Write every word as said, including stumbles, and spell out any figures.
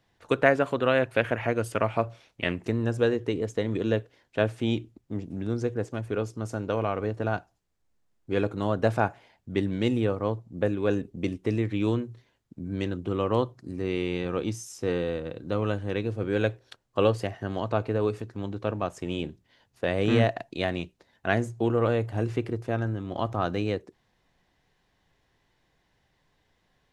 فكنت عايز اخد رايك في اخر حاجه الصراحه. يعني يمكن الناس بدات تيأس تاني، بيقول لك مش عارف، في مش- بدون ذكر اسماء، في راس مثلا دوله عربيه طلع بيقول لك ان هو دفع بالمليارات بل وال- بالتريليون من الدولارات لرئيس آه، دولة خارجية. فبيقول لك خلاص يعني احنا المقاطعة كده وقفت لمدة أربع سنين. فهي يعني أنا عايز أقول رأيك، هل فكرة فعلا المقاطعة ديت